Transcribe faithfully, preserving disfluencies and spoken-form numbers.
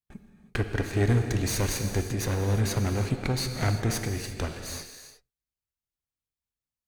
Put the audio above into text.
que prefiere utilizar sintetizadores analógicos antes que digitales.